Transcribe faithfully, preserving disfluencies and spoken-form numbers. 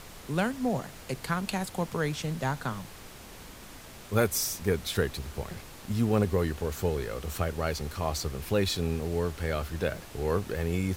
Learn more at Comcast Corporation dot com. Let's get straight to the point. You want to grow your portfolio to fight rising costs of inflation or pay off your debt or any